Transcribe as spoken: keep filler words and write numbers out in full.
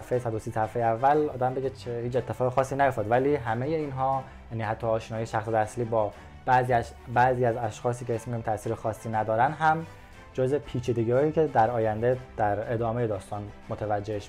صد و سی صفحه اول آدم بگه چه هیچ اتفاق خاصی نیفتاد، ولی همه اینها یعنی حتی آشنایی شخصیت اصلی با بعضی از بعضی از اشخاصی که اسم میگم تاثیر خاصی ندارن هم جزء پیچیدگی‌هایی که در آینده در ادامه داستان متوجهش